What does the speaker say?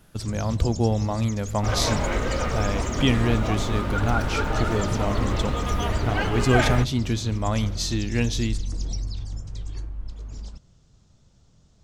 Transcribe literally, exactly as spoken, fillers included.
怎么样透过盲饮的方式来辨认就是 Grenache 这个葡萄品种。那我一直会相信，就是盲饮是认识一